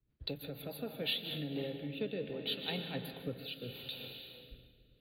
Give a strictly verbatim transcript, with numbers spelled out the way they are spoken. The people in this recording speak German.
Der Verfasser verschiedener Lehrbücher der deutschen Einheitskurzschrift.